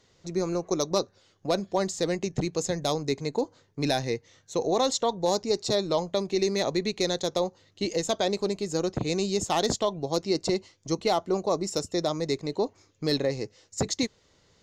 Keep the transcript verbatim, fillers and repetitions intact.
भी हम लोग को लगभग one point seven three percent down देखने को मिला है। सो ओवरऑल स्टॉक बहुत ही अच्छा है लॉन्ग टर्म के लिए। मैं अभी भी कहना चाहता हूँ कि ऐसा पैनिक होने की ज़रूरत है नहीं, ये सारे स्टॉक बहुत ही अच्छे जो कि आप लोगों को अभी सस्ते दाम में देखने को मिल रहे हैं। सिक्सटी